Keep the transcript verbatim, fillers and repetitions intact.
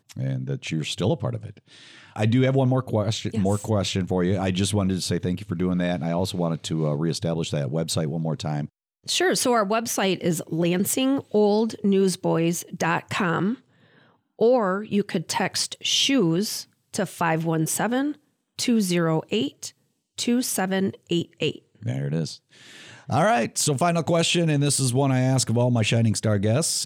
and that you're still a part of it. I do have one more question, yes. more question for you. I just wanted to say thank you for doing that. And I also wanted to uh, reestablish that website one more time. Sure. So our website is lansing old newsboys dot com, or you could text SHOES to five one seven, two zero eight, two seven eight eight. There it is. All right. So final question, and this is one I ask of all my Shining Star guests.